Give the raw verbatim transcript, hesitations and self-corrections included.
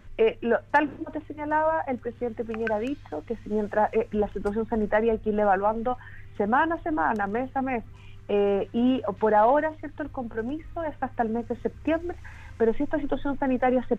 Eh, lo, tal como te señalaba, el presidente Piñera ha dicho que si mientras eh, la situación sanitaria hay que ir evaluando semana a semana, mes a mes, eh, y por ahora, cierto, el compromiso es hasta el mes de septiembre, pero si esta situación sanitaria se